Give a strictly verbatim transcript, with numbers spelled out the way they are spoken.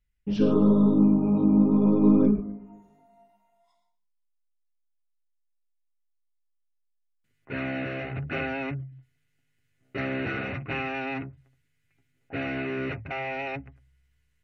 rồi.